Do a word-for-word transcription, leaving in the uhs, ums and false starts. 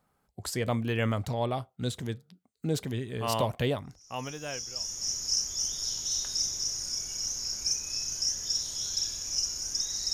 Och sedan blir det mentala. Nu ska vi, nu ska vi ja. starta igen. Ja, men det där är bra.